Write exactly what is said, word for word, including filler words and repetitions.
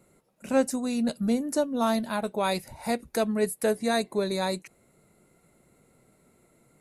Rydw i'n mynd ymlaen â'r gwaith heb gymryd dyddiau gwyliau.